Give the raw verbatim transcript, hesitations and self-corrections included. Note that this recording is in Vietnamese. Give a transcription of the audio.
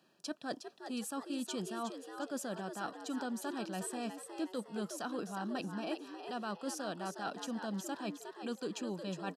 chấp thuận thì sau khi chuyển giao, các cơ sở đào tạo, trung tâm sát hạch lái xe tiếp tục được xã hội hóa mạnh mẽ, đảm bảo cơ sở đào tạo, trung tâm sát hạch được tự chủ về hoạt